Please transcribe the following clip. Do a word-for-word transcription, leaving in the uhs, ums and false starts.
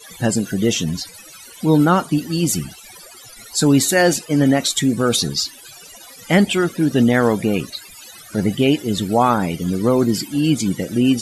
peasant traditions, will not be easy. So he says in the next two verses, "Enter through the narrow gate, for the gate is wide and the road is easy that leads